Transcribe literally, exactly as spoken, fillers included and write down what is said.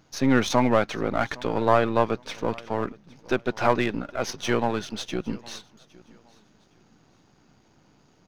Singer, songwriter and actor Lyle Lovett wrote for The Battalion as a journalism student.